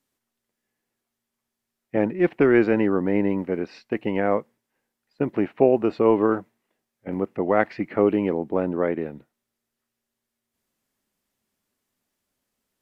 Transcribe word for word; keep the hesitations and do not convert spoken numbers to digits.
And if there is any remaining that is sticking out, simply fold this over, and with the waxy coating, it'll blend right in.